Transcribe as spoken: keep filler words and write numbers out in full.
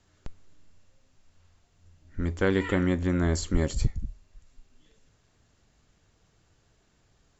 металлика медленная смерть